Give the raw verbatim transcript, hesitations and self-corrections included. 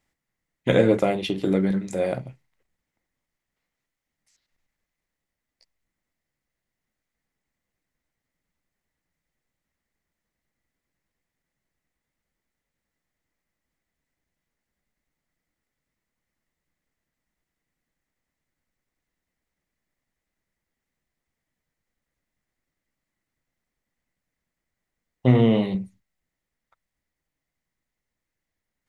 Evet, aynı şekilde benim de ya. Hmm.